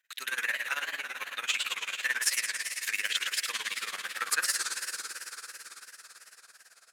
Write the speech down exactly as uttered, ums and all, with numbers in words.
które realnie podnosi kompetencje, wyjaśnia skomplikowane procesy.